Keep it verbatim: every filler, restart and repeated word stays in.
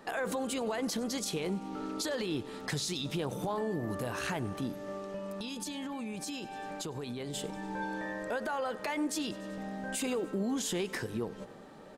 二峰郡完成之前，这里可是一片荒芜的旱地，一进入雨季就会淹水，而到了干季却又无水可用。